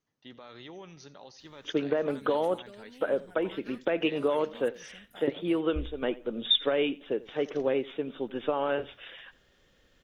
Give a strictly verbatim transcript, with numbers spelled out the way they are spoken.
between them and God, basically begging God to, to heal them, to make them straight, to take away sinful desires.